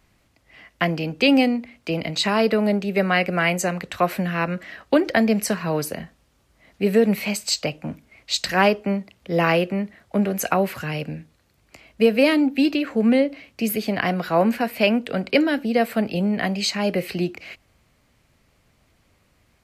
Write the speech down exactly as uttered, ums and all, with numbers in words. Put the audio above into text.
An den Dingen, den Entscheidungen, die wir mal gemeinsam getroffen haben und an dem Zuhause. Wir würden feststecken, streiten, leiden und uns aufreiben. Wir wären wie die Hummel, die sich in einem Raum verfängt und immer wieder von innen an die Scheibe fliegt,